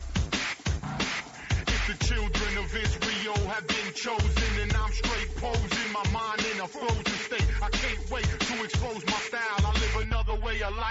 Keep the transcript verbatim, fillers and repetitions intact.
If the children of Israel have been chosen, and I'm straight posing my mind in a frozen state, I can't wait to expose my style. I live another way of life.